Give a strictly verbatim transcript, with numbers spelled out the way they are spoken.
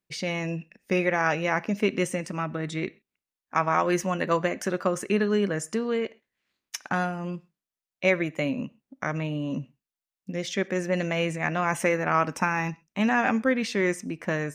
figured out, yeah, I can fit this into my budget. I've always wanted to go back to the coast of Italy. Let's do it. Um, everything. I mean, this trip has been amazing. I know I say that all the time, and I, I'm pretty sure it's because